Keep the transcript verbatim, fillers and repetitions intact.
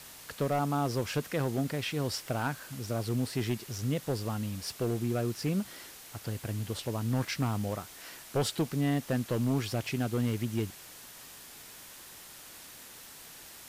ktorá má zo všetkého vonkajšieho strach, zrazu musí žiť s nepozvaným spolubývajúcim a to je pre ňu doslova nočná mora. Postupne tento muž začína do nej vidieť